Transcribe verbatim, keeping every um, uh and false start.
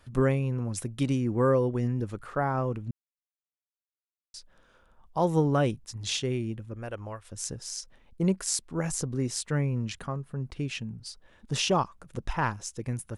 brain was the giddy whirlwind of a crowd of all the light and shade of a metamorphosis, inexpressibly strange confrontations, the shock of the past against the